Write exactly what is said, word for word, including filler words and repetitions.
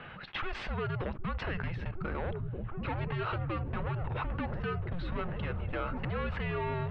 출소와는 어떤 차이가 있을까요? 경희대 한방병원 황덕상 교수와 함께합니다. 안녕하세요.